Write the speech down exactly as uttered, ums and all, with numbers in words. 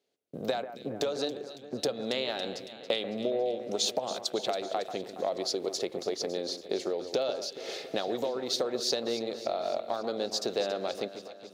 that doesn't demand a moral response, which I, I think obviously what's taking place in is, Israel does. Now, we've already started sending uh, armaments to them. I think